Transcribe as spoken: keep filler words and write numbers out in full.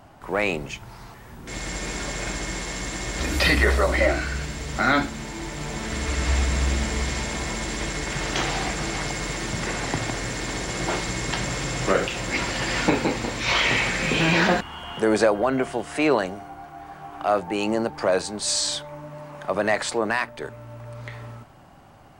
range. Take it from him, huh? Right. There was that wonderful feeling of being in the presence of an excellent actor.